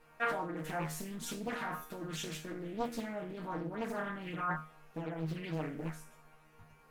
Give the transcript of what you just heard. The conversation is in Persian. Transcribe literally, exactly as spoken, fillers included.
قابل تحسین صعود هفتاد و شش پله‌ای تیم ملی والیبال زنان ایران در رنکینگ والیبال است.